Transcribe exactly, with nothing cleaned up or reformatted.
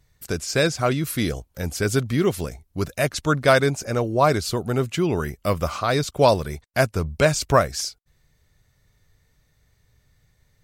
that says how you feel and says it beautifully, with expert guidance and a wide assortment of jewelry of the highest quality at the best price.